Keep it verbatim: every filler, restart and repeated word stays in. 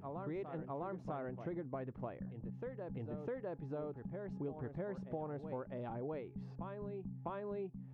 alarm create an alarm siren triggered by the player. In the third episode, In the third episode we'll prepare spawners, we'll prepare spawners for A I waves. Finally, finally,